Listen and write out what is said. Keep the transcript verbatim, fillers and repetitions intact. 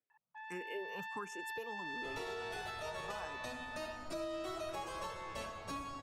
And, and of course, it's been a little late, but